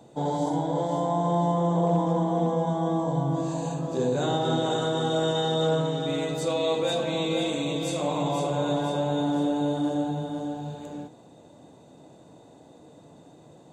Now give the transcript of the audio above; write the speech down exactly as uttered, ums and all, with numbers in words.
دلم بی‌تابه بی‌تابه